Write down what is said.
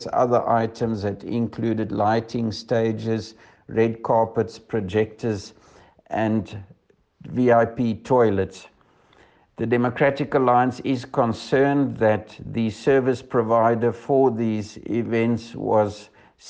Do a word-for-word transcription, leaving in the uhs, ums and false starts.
other items that included lighting, stages, red carpets, projectors, and V I P toilets. The Democratic Alliance is concerned that the service provider for these events was